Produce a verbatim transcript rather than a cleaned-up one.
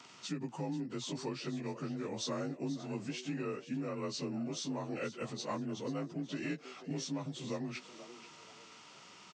wir bekommen, desto vollständiger können wir auch sein. Unsere wichtige E-Mail-Adresse musstemachen at f s a Bindestrich online Punkt de, musstemachen zusammengeschrieben.